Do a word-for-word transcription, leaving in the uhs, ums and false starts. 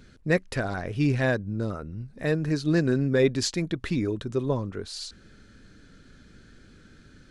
Necktie he had none, and his linen made distinct appeal to the laundress.